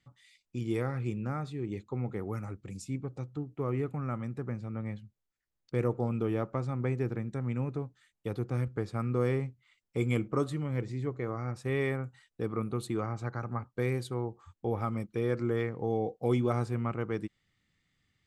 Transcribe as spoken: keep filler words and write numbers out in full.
y llegas al gimnasio y es como que, bueno, al principio estás tú todavía con la mente pensando en eso, pero cuando ya pasan veinte treinta minutos, ya tú estás empezando eh, en el próximo ejercicio que vas a hacer, de pronto si vas a sacar más peso o vas a meterle o hoy vas a hacer más repeticiones.